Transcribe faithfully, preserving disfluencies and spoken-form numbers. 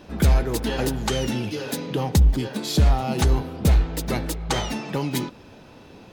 Gado, are you ready? Don't be shy, yo. Rap, rap, rap, don't be